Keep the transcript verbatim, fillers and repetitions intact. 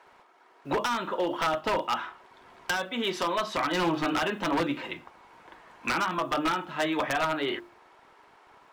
go'aanka oo qaato ah aabihiisan la socon inuusan arintan wadi karin macnaha ma bannaan tahay waxyaalahan ay